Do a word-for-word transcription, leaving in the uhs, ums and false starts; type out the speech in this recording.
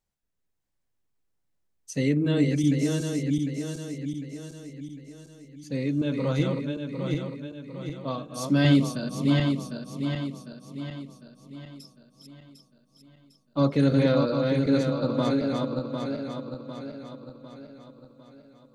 سيدنا إدريس، سيدنا إبراهيم، آه إسماعيل، إسماعيل، إسماعيل، اه كده كده كده ستة أربعة.